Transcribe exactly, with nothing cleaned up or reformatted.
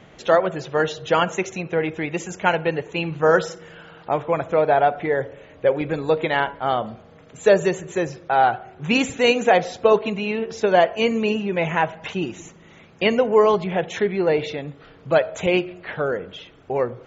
Start with this verse, John sixteen thirty-three. This has kind of been the theme verse. I want to throw that up here that we've been looking at. Um, it says this, it says, uh, these things I've spoken to you so that in me you may have peace. In the world you have tribulation, but take courage. Or